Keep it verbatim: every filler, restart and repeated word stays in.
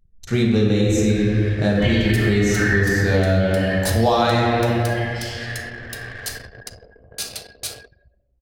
extremely lazy, and Peter Criss was uh, quite